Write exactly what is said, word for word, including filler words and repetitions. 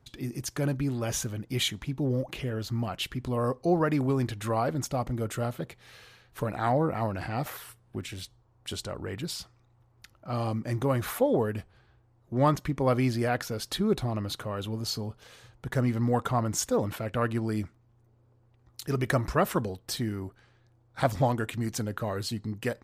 it's going to be less of an issue. People won't care as much. People are already willing to drive in stop and go traffic for an hour, hour and a half, which is just outrageous. Um, and going forward, once people have easy access to autonomous cars, well, this will become even more common still. In fact, arguably, it'll become preferable to have longer commutes in a car so you can get